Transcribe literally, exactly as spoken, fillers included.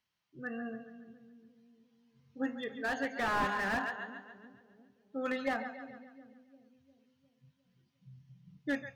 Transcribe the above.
มันวันหยุดราชการนะรู้หรือยังหยุด